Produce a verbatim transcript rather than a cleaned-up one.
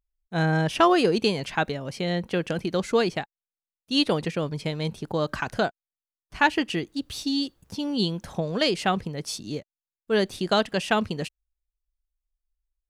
呃，稍微有一点点差别，我先就整体都说一下。第一种就是我们前面提过卡特尔，它是指一批经营同类商品的企业，为了提高这个商品的